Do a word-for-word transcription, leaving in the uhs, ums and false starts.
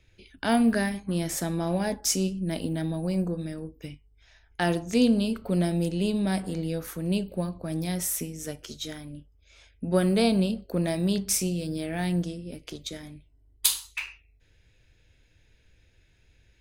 Anga ni ya samawati na ina mawingu meupe. Ardhini kuna milima iliyofunikwa kwa nyasi za kijani. Bondeni kuna miti yenye rangi ya kijani.